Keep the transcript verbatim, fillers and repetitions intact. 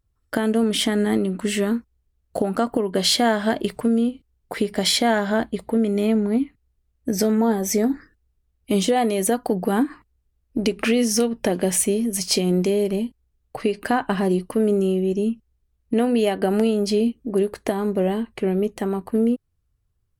kandi omushana nigujwa kwonka kuruga shaaha ikumi kuhika shaaha ikumi n'emwe z'omwazyo enjura neeza kugwa degrees z'obutagasi zikyendeere kuhika ahari ikumi n'ibiri n'omuyaga mwingi guri kutambura kilomita makumi